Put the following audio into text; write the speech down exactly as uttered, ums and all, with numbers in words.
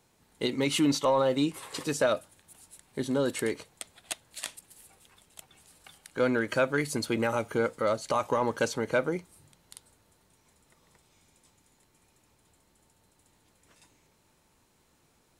It makes you install an I D. Check this out. Here's another trick. Go into recovery, since we now have uh, stock ROM with custom recovery.